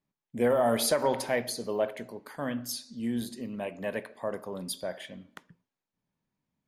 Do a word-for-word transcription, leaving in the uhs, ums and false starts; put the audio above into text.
There are several types of electrical currents used in magnetic particle inspection.